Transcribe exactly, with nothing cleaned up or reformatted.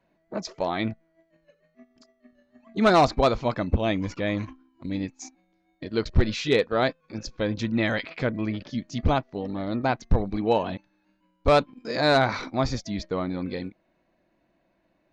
That's fine. You might ask why the fuck I'm playing this game. I mean, it's it looks pretty shit, right? It's a fairly generic, cuddly, cutesy platformer, and that's probably why. But, uh, my sister used to own it on Game.